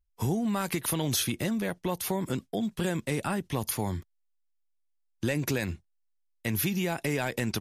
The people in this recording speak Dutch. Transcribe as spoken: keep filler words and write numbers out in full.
Hoe maak ik van ons VMware-platform een on-prem A I-platform? Lenklen, NVIDIA A I Enterprise.